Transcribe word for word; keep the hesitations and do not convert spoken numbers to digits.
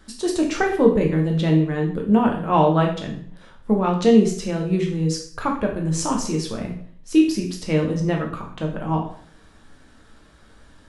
It's just a trifle bigger than Jenny Wren, but not at all like Jenny. For while Jenny's tail usually is cocked up in the sauciest way, Seep Seep's tail is never cocked up at all.